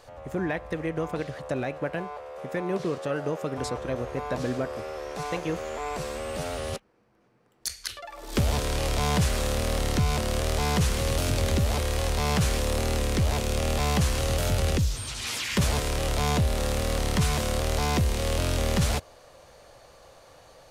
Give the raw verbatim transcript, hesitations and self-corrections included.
If you like the video, don't forget to hit the like button. If you are new to our channel, don't forget to subscribe and hit the bell button. Thank you.